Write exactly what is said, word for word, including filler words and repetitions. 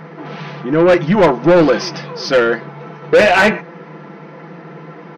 You know what? You are rollist, sir. I...